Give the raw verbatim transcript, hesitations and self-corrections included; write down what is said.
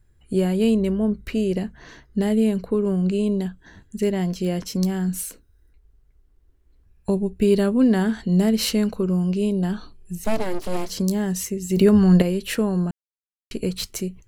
yayo einemu omupiira nari enkurungu ina z'erangi ya kinyaasi. Obupiira buna narishi enkurungu ina z'erangi ya kinyaasi ziri omunda y'ekyoma ekiti.